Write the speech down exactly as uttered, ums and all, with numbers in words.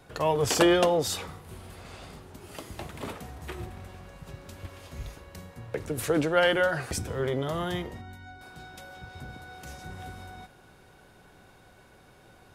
All the seals. Like the refrigerator, it's thirty-nine.